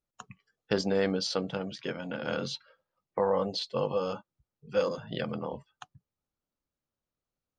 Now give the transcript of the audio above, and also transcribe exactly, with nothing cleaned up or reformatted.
His name is sometimes given as Vorontsova Vel'Yaminov.